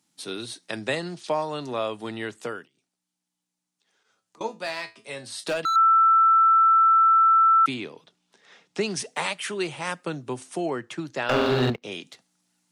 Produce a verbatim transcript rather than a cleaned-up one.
and then fall in love when you're thirty. Go back and study field. Things actually happened before two thousand eight.